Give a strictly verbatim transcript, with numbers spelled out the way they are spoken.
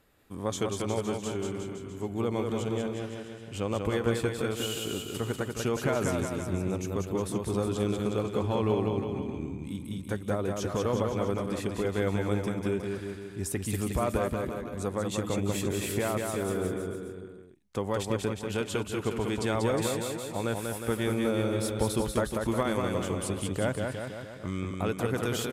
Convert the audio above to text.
Wasze rozmowy, czy w ogóle mam wrażenie, że ona pojawia się też trochę tak przy okazji, na przykład u osób uzależnionych od alkoholu i, i tak dalej, przy chorobach nawet, gdy się pojawiają momenty, gdy jest jakiś wypadek, zawali się komuś świat, to właśnie te rzeczy, o których opowiedziałeś, one w pewien sposób tak wpływają na naszą psychikę, ale trochę też